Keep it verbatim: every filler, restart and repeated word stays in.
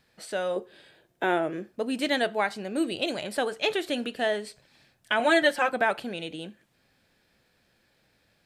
So, um, but we did end up watching the movie anyway. And so it was interesting because I wanted to talk about Community.